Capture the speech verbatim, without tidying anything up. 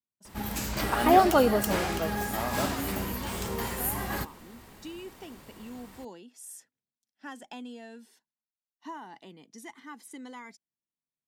하얀 거 입어서 그런 거였어. Do you think that your voice has any of her in it? Does it have similarity?